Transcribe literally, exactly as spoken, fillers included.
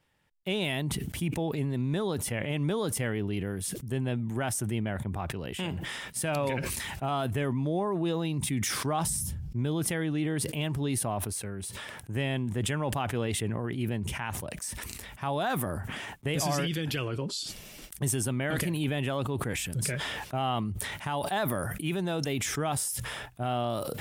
and people in the military and military leaders than the rest of the American population. Mm. So okay. uh, they're more willing to trust military leaders and police officers than the general population or even Catholics. However, they this are... This is evangelicals. This is American okay. evangelical Christians. Okay. Um, however, even though they trust uh,